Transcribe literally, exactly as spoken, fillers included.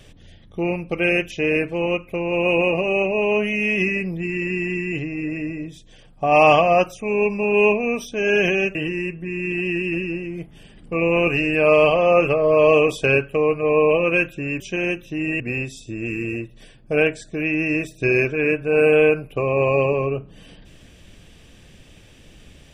cum precevoto ignis, ad sumus et ibi, gloria laus et honore tibi tibi sit, Rex Christe Redemptor,